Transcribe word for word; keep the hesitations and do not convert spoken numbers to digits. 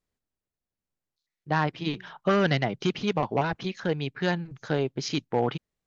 ได้พี่เออไหนๆที่พี่บอกว่าพี่เคยมีเพื่อนเคยไปฉีดโบที่